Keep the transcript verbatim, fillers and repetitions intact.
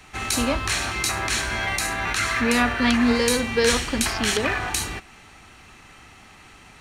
ठीक है, we are applying a little bit of concealer.